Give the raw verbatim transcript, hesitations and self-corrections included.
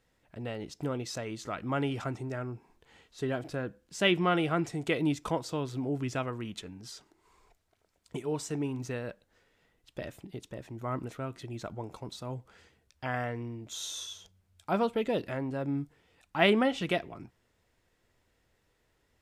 And then it's ninety saves like money hunting down, so you have to save money hunting, getting these consoles from all these other regions. It also means that it's better. For, it's better for the environment as well because you use that one console. And I thought it was pretty good, and um, I managed to get one.